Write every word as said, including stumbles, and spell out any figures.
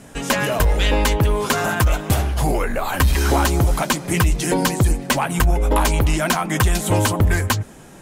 Yo, hold on. Why you walk at the penny gym, me say? Why you idea and I get so so there?